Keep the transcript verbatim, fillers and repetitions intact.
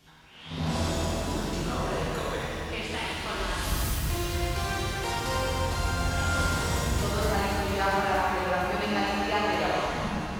Todos han estudiado la celebración en Galicia, pero